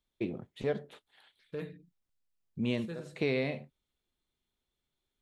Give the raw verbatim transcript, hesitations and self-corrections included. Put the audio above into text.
¿cierto? Sí. Mientras sí, sí. que